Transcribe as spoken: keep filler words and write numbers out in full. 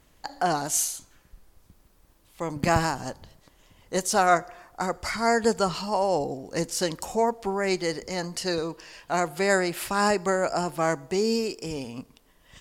us from God. It's our, our part of the whole. It's incorporated into our very fiber of our being.